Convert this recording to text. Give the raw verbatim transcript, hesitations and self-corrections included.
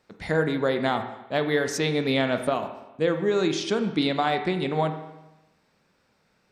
parity right now that we are seeing in the N F L. There really shouldn't be, in my opinion, one